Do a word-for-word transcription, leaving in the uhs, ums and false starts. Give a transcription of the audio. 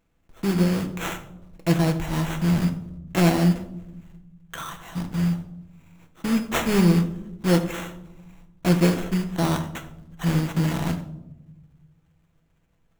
He waits as I pass him, and, God help me, he too looks as if he thought I was mad.